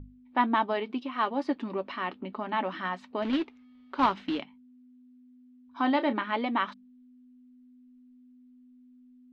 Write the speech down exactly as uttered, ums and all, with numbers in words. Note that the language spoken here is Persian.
و مواردی که حواستون رو پرت میکنه رو حذف کنید کافیه. حالا به محل مخصوص